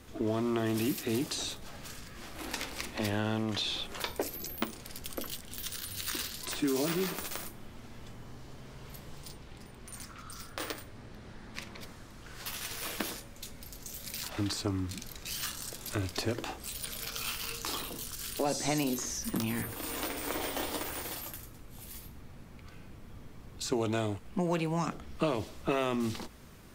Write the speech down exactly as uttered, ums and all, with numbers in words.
one ninety-eight and two hundred. And some and a tip. A lot of pennies in here. So what now? Well, what do you want? Oh, um,